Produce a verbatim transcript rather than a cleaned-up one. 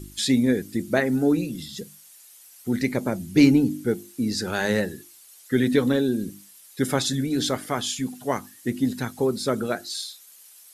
Seigneur te bail Moïse pour être capable de bénir le peuple Israël. Que l'Éternel te fasse luire sa face sur toi et qu'il t'accorde sa grâce.